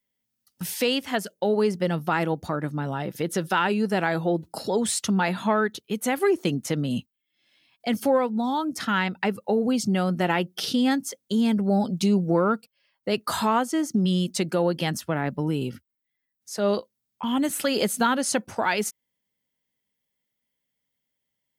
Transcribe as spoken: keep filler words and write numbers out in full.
Faith has always been a vital part of my life. It's a value that I hold close to my heart. It's everything to me. And for a long time, I've always known that I can't and won't do work that causes me to go against what I believe. So honestly, it's not a surprise.